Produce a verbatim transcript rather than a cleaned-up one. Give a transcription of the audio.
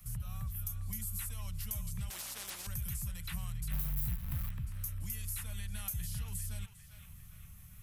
We used to sell drugs, now we're selling records so they can't. We ain't selling out, the show's selling.